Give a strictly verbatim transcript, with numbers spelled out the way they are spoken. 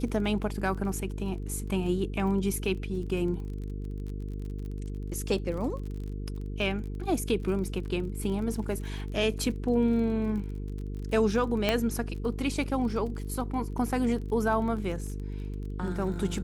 que também em Portugal, que eu não sei que tem, se tem aí, é um de escape game. Escape room? É, é escape room, escape game, sim, é a mesma coisa. É tipo um... É o jogo mesmo, só que o triste é que é um jogo que tu só consegue usar uma vez. Ah. Então tu, tipo,